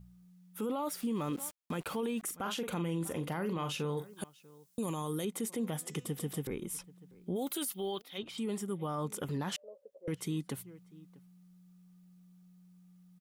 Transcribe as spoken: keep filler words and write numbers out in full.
For the last few months, my colleagues Basha Cummings and Gary Marshall have been working on our latest investigative series. Walter's War takes you into the worlds of national security, defense,